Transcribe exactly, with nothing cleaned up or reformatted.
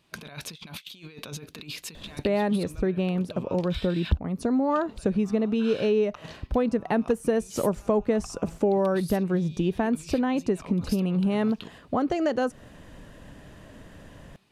Span, he has three games of over thirty points or more. So he's going to be a point of emphasis or focus for Denver's defense tonight, is containing him. One thing that does